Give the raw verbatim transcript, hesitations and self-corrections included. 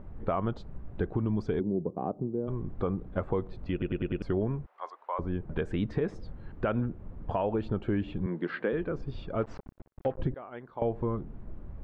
damit, der Kunde muss ja irgendwo beraten werden, dann erfolgt die Revision, also quasi der Sehtest. Dann brauche ich natürlich ein Gestell, das ich als Optiker einkaufe.